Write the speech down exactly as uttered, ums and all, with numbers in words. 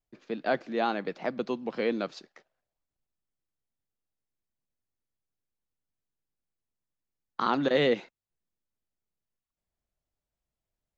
في الاكل يعني بتحب تطبخ ايه لنفسك؟ عامله ايه؟